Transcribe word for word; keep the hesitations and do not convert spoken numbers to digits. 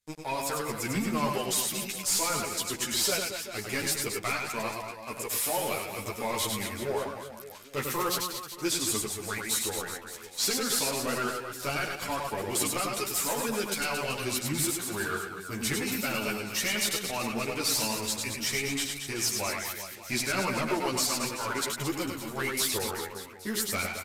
author of the new novel Speak Silence, which is set against the backdrop of the fallout of the Bosnian War. But first, this is a great story. Singer-songwriter Thad Cockrell was about to throw in the towel on his music career when Jimmy Fallon chanced upon one of his songs and changed his life. He's now a number one selling artist with a great story. Here's Thad.